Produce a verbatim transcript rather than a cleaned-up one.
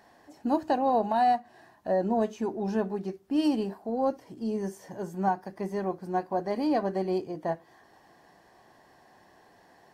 Но второго мая ночью уже будет переход из знака Козерог в знак Водолей. А Водолей — это